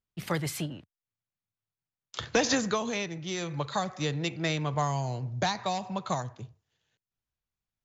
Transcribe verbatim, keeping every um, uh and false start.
for the siege. Let's just go ahead and give McCarthy a nickname of our own. Back off McCarthy.